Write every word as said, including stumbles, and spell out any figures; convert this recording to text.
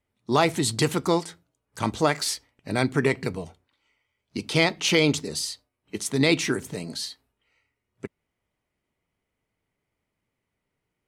Life is difficult, complex, and unpredictable. You can't change this. It's the nature of things.